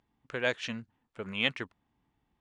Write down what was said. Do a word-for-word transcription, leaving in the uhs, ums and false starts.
production from the Inter